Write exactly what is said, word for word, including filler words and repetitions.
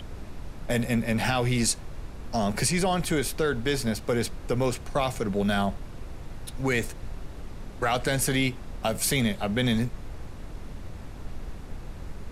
and, and, and how he's, um, because he's on to his third business, but it's the most profitable now with route density. I've seen it. I've been in